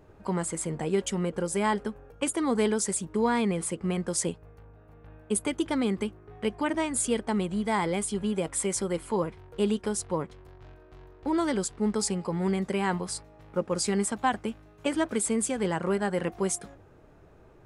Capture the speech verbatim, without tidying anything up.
coma sesenta y ocho metros de alto, este modelo se sitúa en el segmento C. Estéticamente, recuerda en cierta medida al S U V de acceso de Ford, el EcoSport. Uno de los puntos en común entre ambos, proporciones aparte, es la presencia de la rueda de repuesto.